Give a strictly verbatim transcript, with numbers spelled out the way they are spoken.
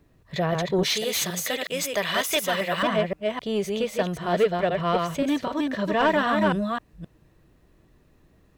राजकोषीय संकट इस तरह से बढ़ रहा है कि इसके संभावित प्रभाव से मैं बहुत घबरा रहा हूँ।